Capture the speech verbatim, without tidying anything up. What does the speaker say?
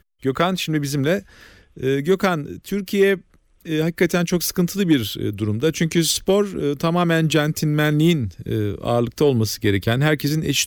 Gökhan şimdi bizimle. Ee, Gökhan, Türkiye e, hakikaten çok sıkıntılı bir e, durumda. Çünkü spor e, tamamen centilmenliğin e, ağırlıkta olması gereken, herkesin eşit